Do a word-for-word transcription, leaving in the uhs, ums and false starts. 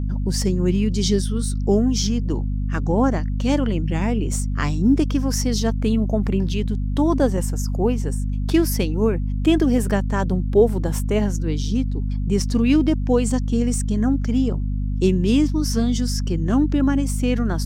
o senhorio de Jesus o ungido. Agora, quero lembrar-lhes, ainda que vocês já tenham compreendido todas essas coisas, que o Senhor, tendo resgatado um povo das terras do Egito, destruiu depois aqueles que não criam. E mesmo os anjos que não permaneceram nas